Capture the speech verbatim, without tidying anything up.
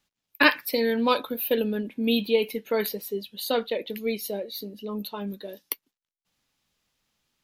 Actin and microfilament-mediated processes were subject of research since long time ago.